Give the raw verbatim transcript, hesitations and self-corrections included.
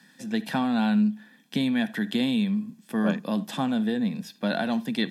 they count on game after game for right. a ton of innings, but I don't think it